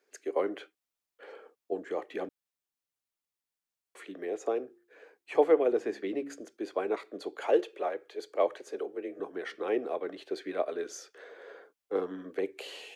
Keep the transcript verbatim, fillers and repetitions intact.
jetzt geräumt. Und ja, die haben viel mehr sein. Ich hoffe mal, dass es wenigstens bis Weihnachten so kalt bleibt. Es braucht jetzt nicht unbedingt noch mehr schneien, aber nicht, dass wieder alles ähm, weg